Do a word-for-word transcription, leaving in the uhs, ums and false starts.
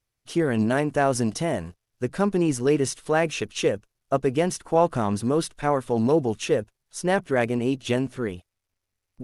Kirin nine thousand ten, the company's latest flagship chip, up against Qualcomm's most powerful mobile chip, Snapdragon eight Gen three.